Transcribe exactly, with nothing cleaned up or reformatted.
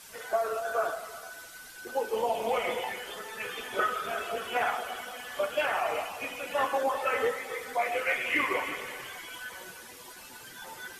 It was a long way to turn now. But now, it's the number one label right there in Europe.